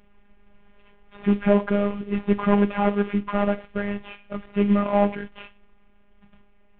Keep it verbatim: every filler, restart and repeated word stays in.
Supelco is the chromatography products branch of Sigma Aldrich.